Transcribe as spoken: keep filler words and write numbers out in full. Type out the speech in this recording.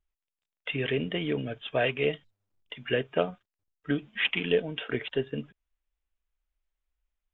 Die Rinde junger Zweige, die Blätter, Blütenstiele und Früchte sind weiß.